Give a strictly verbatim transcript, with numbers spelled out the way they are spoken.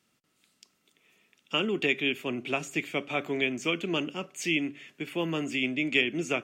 Aludeckel von Plastikverpackungen sollte man abziehen, bevor man sie in den gelben Sack